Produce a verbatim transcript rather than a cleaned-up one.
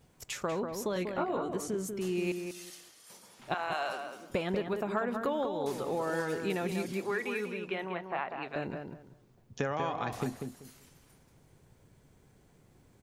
tropes, like, like oh, this is the uh, bandit with a heart of gold, or, you know, do you, where do you begin with that even? There are, I think,